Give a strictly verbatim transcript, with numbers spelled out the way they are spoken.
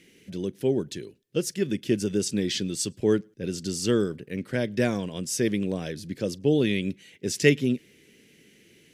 to look forward to. Let's give the kids of this nation the support that is deserved and crack down on saving lives, because bullying is taking